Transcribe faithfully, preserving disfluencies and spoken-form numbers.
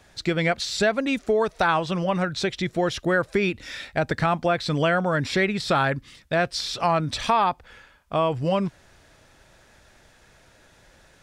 It's giving up seventy-four thousand one hundred sixty-four square feet at the complex in Larimer and Shadyside. That's on top of one